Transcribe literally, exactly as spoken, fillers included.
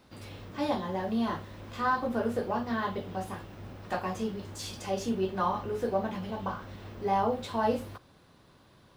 ถ้าอย่างนั้นแล้วเนี่ยถ้าคุณเฟิร์นรู้สึกว่างานเป็นอุปสรรคกับการใช้ชีวิตเนาะรู้สึกว่ามันทำให้ลำบากแล้ว choice